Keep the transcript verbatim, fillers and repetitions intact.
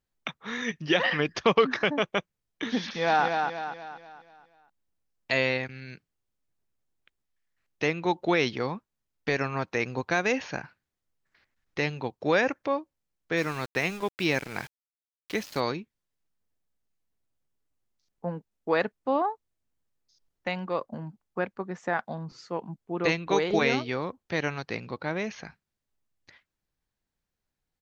Ya me toca. Ya. Em, tengo cuello, pero no tengo cabeza. Tengo cuerpo, pero no tengo piernas. ¿Qué soy? Un cuerpo, tengo un cuerpo que sea un, so- un puro Tengo cuello. cuello, pero no tengo cabeza.